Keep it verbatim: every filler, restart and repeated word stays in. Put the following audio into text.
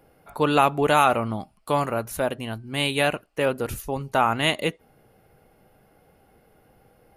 Collaborarono Conrad Ferdinand Meyer, Theodor Fontane e